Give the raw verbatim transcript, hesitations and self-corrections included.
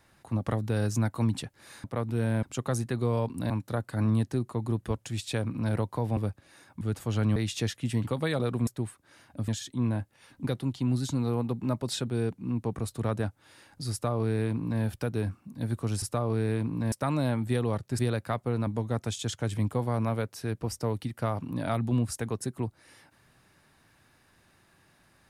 naprawdę znakomicie. Naprawdę przy okazji tego soundtracka nie tylko grupy oczywiście rockową w wytworzeniu tej ścieżki dźwiękowej, ale również, również inne gatunki muzyczne do, do, na potrzeby po prostu radia zostały wtedy wykorzystały stanem wielu artystów, wiele kapel, na bogata ścieżka dźwiękowa, nawet powstało kilka albumów z tego cyklu.